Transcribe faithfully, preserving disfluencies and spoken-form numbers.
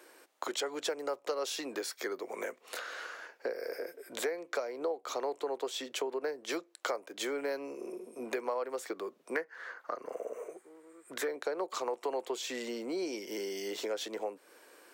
ぐちゃぐちゃになったらしいんですけれどもね、えー、前回のカノトの年、ちょうどねじゅっかんってじゅうねんで回りますけどね、あのー、前回のカノトの年に東日本